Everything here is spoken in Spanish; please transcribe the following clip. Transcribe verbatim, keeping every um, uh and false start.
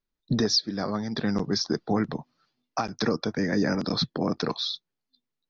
desfilaban entre nubes de polvo, al trote de gallardos potros.